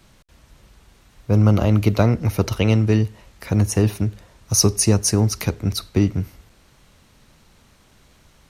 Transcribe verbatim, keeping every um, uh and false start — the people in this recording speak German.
Wenn man einen Gedanken verdrängen will, kann es helfen, Assoziationsketten zu bilden.